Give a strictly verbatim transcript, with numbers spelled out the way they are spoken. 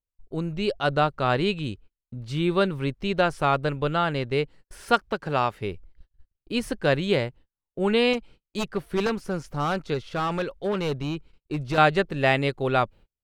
उं'दी अदाकारी गी जीवन वृत्ति दा साधन बनाने दे सख्त खलाफ हे, इस करियै उ'नें इक फिल्म संस्थान च शामल होने दी इजाज़त लैने कोला